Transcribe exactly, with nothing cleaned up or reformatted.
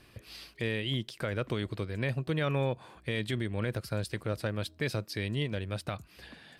えー、いい機会だということでね、本当にあの、えー、準備もね、たくさんしてくださいまして、撮影になりました。